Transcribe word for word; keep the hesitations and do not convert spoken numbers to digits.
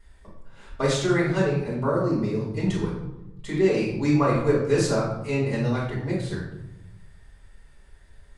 by stirring honey and barley meal into it. Today, we might whip this up in an electric mixer.